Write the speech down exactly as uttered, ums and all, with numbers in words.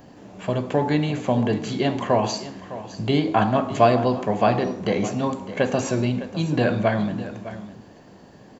For the progeny from the G M cross, they are not viable provided there is no tetracycline in the environment.